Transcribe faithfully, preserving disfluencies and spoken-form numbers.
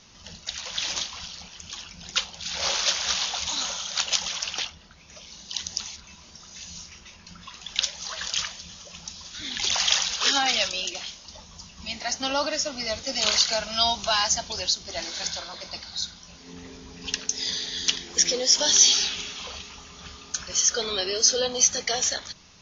Ay, amiga, mientras no logres olvidarte de Oscar, no vas a poder superar el trastorno que te causó. Es que no es fácil. A veces cuando me veo sola en esta casa,